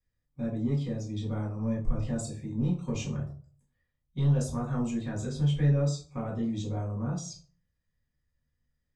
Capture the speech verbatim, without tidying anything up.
و به یکی از ویژه برنامه‌های پادکست فیلمی خوش اومدید. این قسمت همونجور که از اسمش پیداست فقط یک ویژه برنامه است.